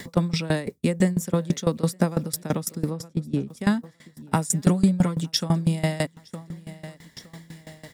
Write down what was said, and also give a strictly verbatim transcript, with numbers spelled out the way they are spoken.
o tom, že jeden z rodičov dostáva do starostlivosti dieťa a s druhým rodičom je